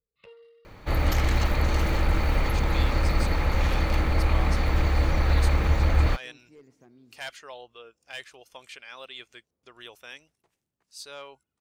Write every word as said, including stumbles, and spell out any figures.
Capture all the actual functionality of the, the real thing. So,